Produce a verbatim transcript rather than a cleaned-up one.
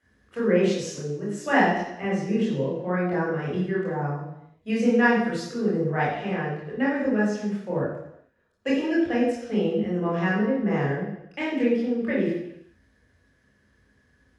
voraciously, with sweat, as usual, pouring down my eager brow, using knife or spoon in the right hand, but never the Western fork, licking the plates clean in the Mohammedan manner, and drinking pretty